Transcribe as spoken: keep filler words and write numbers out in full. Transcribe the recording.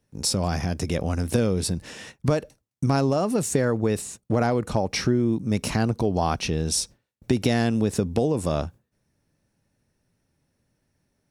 And so I had to get one of those. And but my love affair with what I would call true mechanical watches began with a Bulova